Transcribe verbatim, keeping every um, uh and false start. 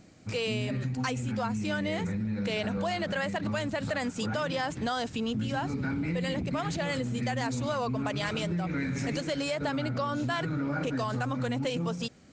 que hay situaciones que nos pueden atravesar, que pueden ser transitorias, no definitivas, pero en las que podemos llegar a necesitar de ayuda o acompañamiento. Entonces la idea es también contar que contamos con este dispositivo